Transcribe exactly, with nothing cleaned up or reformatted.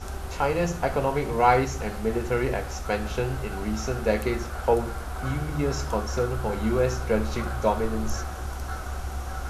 China's economic rise and military expansion in recent decades hold serious concern for U S strategic dominance.